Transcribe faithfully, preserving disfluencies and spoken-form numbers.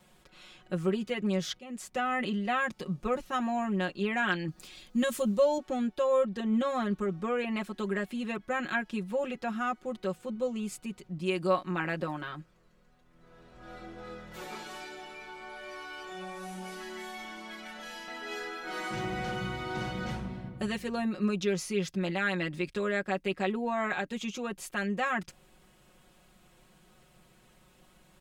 Vritet një shkencëtar i lartë bërthamor në Iran. Në futboll, punëtor dënohen për bërjen e fotografive pranë arkivolit të hapur të futbollistit Diego Maradona. Dhe fillojmë më gjërësisht me lajmet. Victoria ka tejkaluar atë që quhet standard